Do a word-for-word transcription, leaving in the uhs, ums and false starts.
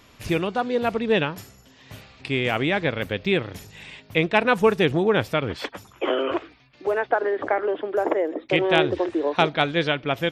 Mencionó también la primera que había que repetir. Encarna Fuertes, muy buenas tardes. Buenas tardes, Carlos, un placer estar ¿Qué tal, contigo. Alcaldesa? El placer